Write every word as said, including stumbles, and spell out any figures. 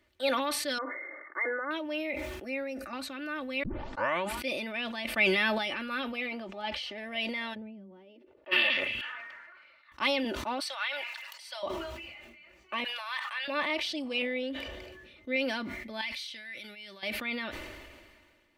And also, I'm not wearing, wearing, also, I'm not wearing an outfit in real life right now. Like, I'm not wearing a black shirt right now in real life. I am also, I'm, so, I'm not, I'm not actually wearing, wearing a black shirt in real life right now.